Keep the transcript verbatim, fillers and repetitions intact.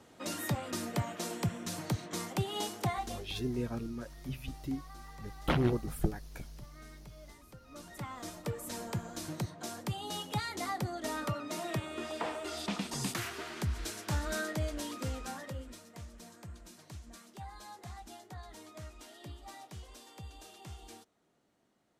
Généralement éviter les tours de flaque.